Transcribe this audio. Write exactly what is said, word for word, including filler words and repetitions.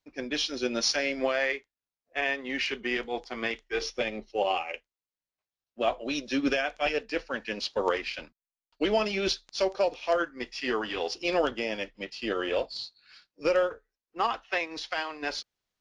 conditions in the same way, and you should be able to make this thing fly. Well, we do that by a different inspiration. We want to use so-called hard materials, inorganic materials, that are not things found necessarily